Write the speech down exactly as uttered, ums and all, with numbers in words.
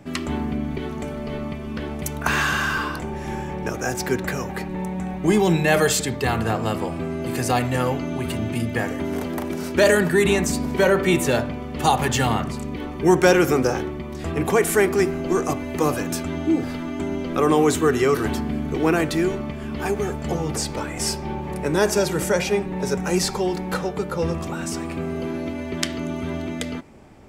Ah, no, that's good Coke. We will never stoop down to that level because I know we can be better. Better ingredients, better pizza, Papa John's. We're better than that. And quite frankly, we're above it. Whew. I don't always wear deodorant, but when I do, I wear Old Spice. And that's as refreshing as an ice-cold Coca-Cola Classic.